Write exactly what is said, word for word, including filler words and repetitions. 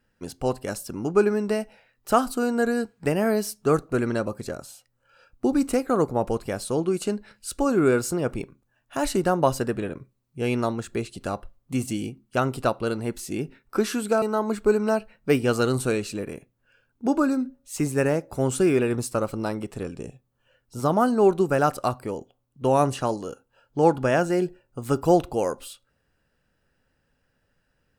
Podcast'ın bu bölümünde Taht Oyunları Daenerys dört bölümüne bakacağız. Bu bir tekrar okuma podcast olduğu için spoiler uyarısını yapayım. Her şeyden bahsedebilirim. Yayınlanmış beş kitap, dizi, yan kitapların hepsi, Kış Rüzgarı yayınlanmış bölümler ve yazarın söyleşileri. Bu bölüm sizlere konsey üyelerimiz tarafından getirildi. Zaman Lordu Velat Akyol, Doğan Şallı, Lord Bayazel, The Cold Corpse,